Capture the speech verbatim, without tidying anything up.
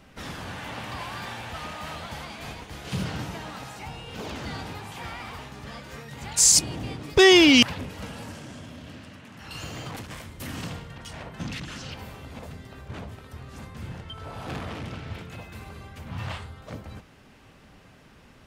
Speed!